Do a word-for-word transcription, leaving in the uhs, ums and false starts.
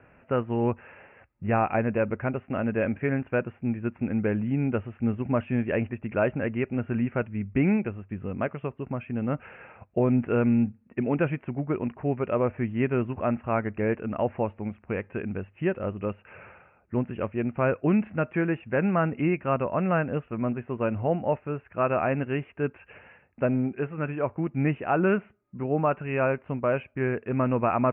da so, ja, eine der bekanntesten, eine der empfehlenswertesten, die sitzen in Berlin. Das ist eine Suchmaschine, die eigentlich die gleichen Ergebnisse liefert wie Bing. Das ist diese Microsoft-Suchmaschine, ne? Und ähm, im Unterschied zu Google und Co. wird aber für jede Suchanfrage Geld in Aufforstungsprojekte investiert. Also das lohnt sich auf jeden Fall. Und natürlich, wenn man eh gerade online ist, wenn man sich so sein Homeoffice gerade einrichtet, dann ist es natürlich auch gut, nicht alles Büromaterial zum Beispiel immer nur bei Amazon